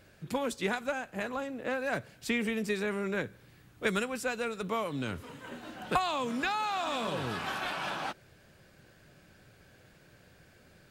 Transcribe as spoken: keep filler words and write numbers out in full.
Post, do you have that headline? Uh, yeah. Serious reading says everyone now. Wait a minute, what's that there at the bottom now? Oh, no!